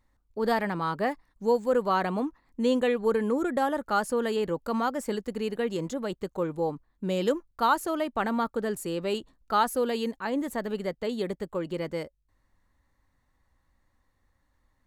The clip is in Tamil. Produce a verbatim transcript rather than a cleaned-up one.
உதாரணமாக, ஒவ்வொரு வாரமும் நீங்கள் ஒரு நூறு டாலர் காசோலையை ரொக்கமாக செலுத்துகிறீர்கள் என்று வைத்துக்கொள்வோம், மேலும் காசோலை பணமாக்குதல் சேவை காசோலையின் ஐந்து சதவிகிதத்தை எடுத்துக்கொள்கிறது.